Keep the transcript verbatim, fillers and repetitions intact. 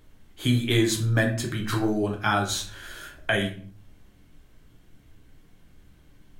he is meant to be drawn as a